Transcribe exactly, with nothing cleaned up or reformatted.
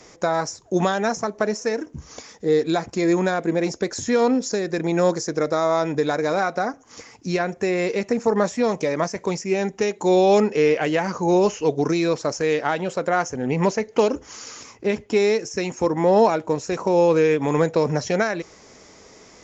humanas, al parecer, eh, las que de una primera inspección se determinó que se trataban de larga data, y ante esta información, que además es coincidente con eh, hallazgos ocurridos hace años atrás en el mismo sector, es que se informó al Consejo de Monumentos Nacionales